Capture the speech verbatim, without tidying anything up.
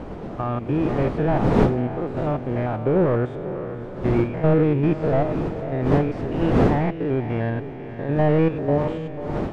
He has left me something outdoors. The early heat up and makes it happy again. And they was